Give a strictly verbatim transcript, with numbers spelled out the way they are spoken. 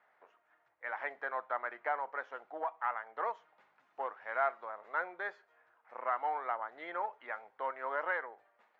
El agente norteamericano preso en Cuba, Alan Gross, por Gerardo Hernández, Ramón Labañino y Antonio Guerrero.